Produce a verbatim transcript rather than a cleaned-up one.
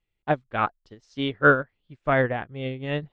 I've got to see her. He fired at me again.